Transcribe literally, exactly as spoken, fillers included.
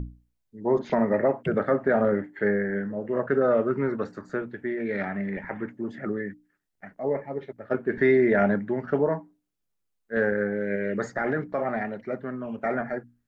بص انا جربت دخلت يعني في موضوع كده بيزنس، بس خسرت فيه يعني حبة فلوس حلوين. يعني اول حاجة دخلت فيه يعني بدون خبرة. آه، بس اتعلمت طبعا، يعني طلعت منه متعلم حاجات